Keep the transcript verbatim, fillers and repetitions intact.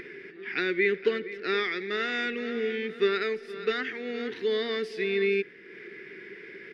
حبطت أعمالهم فأصبحوا خاسرين.